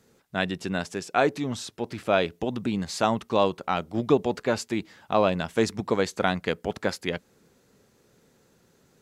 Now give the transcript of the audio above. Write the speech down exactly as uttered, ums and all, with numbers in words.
Nájdete nás cez iTunes, Spotify, Podbean, SoundCloud a Google Podcasty, ale aj na facebookovej stránke Podcasty.